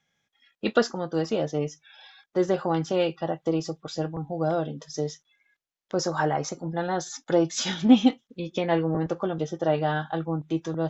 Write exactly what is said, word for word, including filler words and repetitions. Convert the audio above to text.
Y pues como tú decías, es, desde joven se caracterizó por ser buen jugador, entonces pues ojalá y se cumplan las predicciones y que en algún momento Colombia se traiga algún título